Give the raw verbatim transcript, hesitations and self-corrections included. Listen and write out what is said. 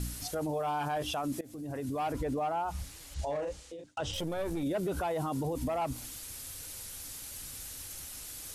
क्रम हो रहा है शांति कुंज हरिद्वार के द्वारा और एक अश्वमेध यज्ञ का यहाँ बहुत बड़ा